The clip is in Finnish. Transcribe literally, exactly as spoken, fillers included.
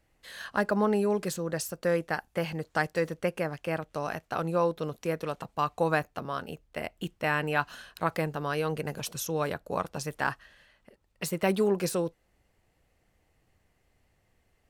Aika moni julkisuudessa töitä tehnyt tai töitä tekevä kertoo, että on joutunut tietyllä tapaa kovettamaan itse, itseään ja rakentamaan jonkinnäköistä suojakuorta sitä, sitä julkisuutta.